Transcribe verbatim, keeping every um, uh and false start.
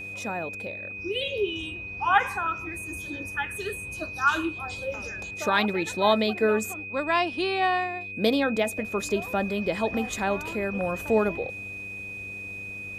childcare. We need our childcare system in Texas to value our labor. Trying to reach lawmakers. We're right here. Many are desperate for state funding to help make childcare more affordable.